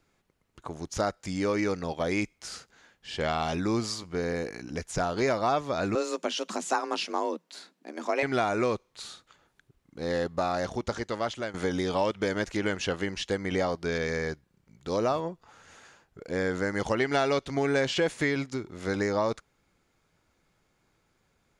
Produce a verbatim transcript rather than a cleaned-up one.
קבוצת יו-יו נוראית, שהלוז, ב... לצערי הרב, הלוז הוא פשוט חסר משמעות. הם יכולים לעלות אה, באיכות הכי טובה שלהם, ולהיראות באמת כאילו הם שווים שתי מיליארד אה, דולר, אה, והם יכולים לעלות מול שפילד, ולהיראות